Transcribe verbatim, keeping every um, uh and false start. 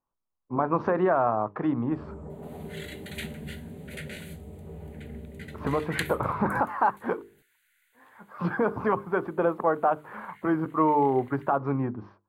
Mas não seria crime isso? Se você se, tra... se você se transportasse para os Estados Unidos.